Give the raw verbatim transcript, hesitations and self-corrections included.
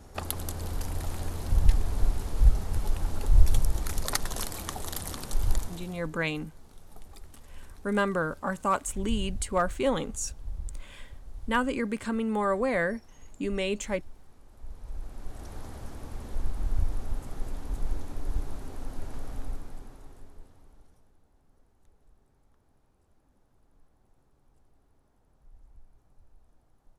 In your brain. Remember, our thoughts lead to our feelings. Now that you're becoming more aware, you may try